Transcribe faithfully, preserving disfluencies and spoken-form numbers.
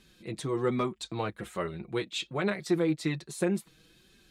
into a remote microphone, which when activated sends